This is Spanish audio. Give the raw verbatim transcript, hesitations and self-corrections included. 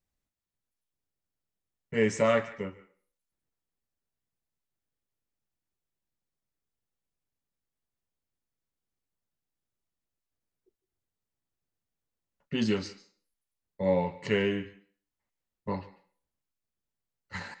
Exacto. Pillos. Ok. Oh.